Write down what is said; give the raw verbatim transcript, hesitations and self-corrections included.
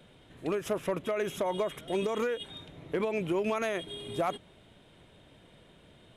उन्नीस सड़चाश अगस्ट पंद्रह एवं जो माने